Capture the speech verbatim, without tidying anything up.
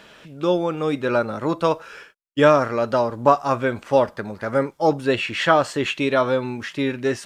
două noi de la Naruto, iar la Daorba avem foarte multe, avem optzeci și șase știri, avem știri de